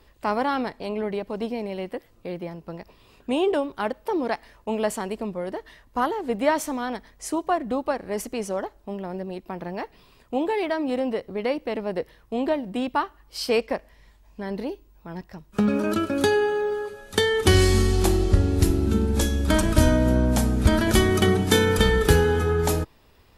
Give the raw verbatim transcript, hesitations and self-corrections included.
தவறாமல் எங்களுடைய பொதிகை நிலையத்துக்கு எழுதி அனுப்புங்க. மீண்டும் அடுத்த முறை உங்களை சந்திக்கும் பொழுது பல வித்தியாசமான சூப்பர் டூப்பர் ரெசிபீஸோடு உங்களை வந்து மீட் பண்ணுறேங்க. உங்களிடம் இருந்து விடை பெறுவது உங்கள் தீபா சேகர். நன்றி, வணக்கம்.